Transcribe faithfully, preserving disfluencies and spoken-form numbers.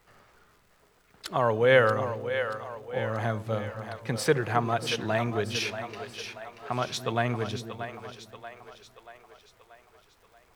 are aware, are aware, are aware, or have uh, considered how much language, how much the language is the language is the language is the language.